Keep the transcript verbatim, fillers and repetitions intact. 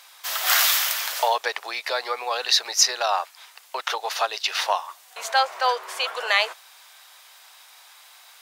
O bet buika nyo mo ngale sumitsela o tloko fale jefa. You still still say good night.